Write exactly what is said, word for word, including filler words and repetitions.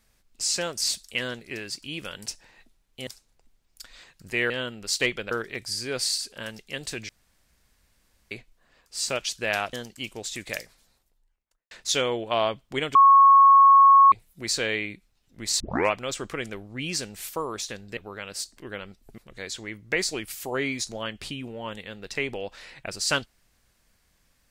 since n is evened, in there in the statement there exists an integer such that n equals two k. So uh, we don't do we say we notice we're putting the reason first, and then we're gonna we're gonna okay. So we've basically phrased line P one in the table as a sentence.